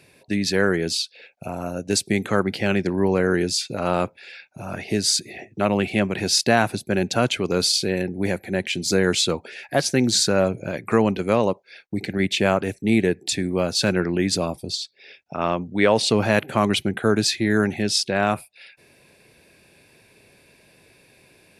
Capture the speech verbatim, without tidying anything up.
these areas, uh, this being Carbon County, the rural areas, uh, uh, his, not only him, but his staff has been in touch with us, and we have connections there. So as things uh, uh, grow and develop, we can reach out if needed to uh, Senator Lee's office. Um, we also had Congressman Curtis here and his staff.